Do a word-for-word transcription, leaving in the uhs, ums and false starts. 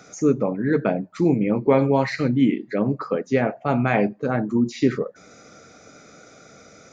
寺等日本著名观光胜地仍可见贩卖弹珠汽水。